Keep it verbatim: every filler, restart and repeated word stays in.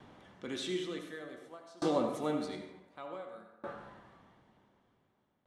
but it's usually fairly flexible and flimsy. However,